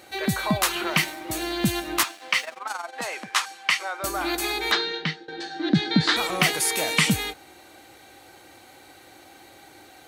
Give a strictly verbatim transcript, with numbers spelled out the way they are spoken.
That Coltrane. That Miles Davis. Another line. Something like a sketch.